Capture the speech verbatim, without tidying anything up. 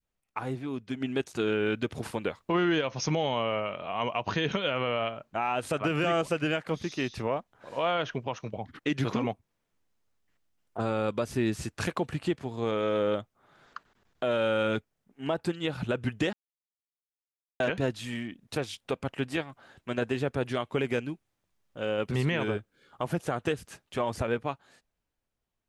Arrivé aux deux mille mètres euh, de profondeur. Oui, oui, alors forcément, euh, après, euh, Ah, ça bah, devient, ça devient compliqué, tu vois. ouais, je comprends, je comprends. Et du coup, Totalement. euh, bah c'est c'est très compliqué pour euh, euh, maintenir la bulle d'air. On a Ok. perdu, tu vois, je dois pas te le dire, hein, mais on a déjà perdu un collègue à nous euh, Mais parce que, merde. en fait, c'est un test, tu vois, on savait pas.